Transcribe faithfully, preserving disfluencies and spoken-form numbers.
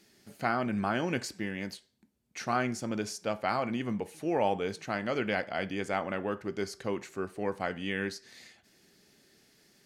found in my own experience trying some of this stuff out, and even before all this, trying other ideas out when I worked with this coach for four or five years,